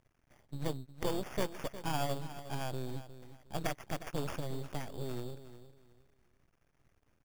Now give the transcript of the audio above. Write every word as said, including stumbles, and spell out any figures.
the basics of, um, of expectations that we